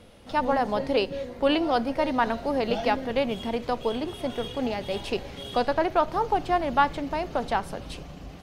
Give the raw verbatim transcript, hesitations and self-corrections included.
बल मध्य पोलिंग अधिकारी मानकु हेलिकॉप्टर निर्धारित पोलिंग सेंटर को निया जायछि। गतकाली प्रथम पर्याय निर्वाचन पर प्रचार सरिछि।